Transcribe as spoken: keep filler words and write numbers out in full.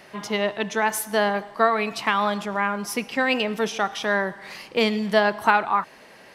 to address the growing challenge around securing infrastructure in the cloud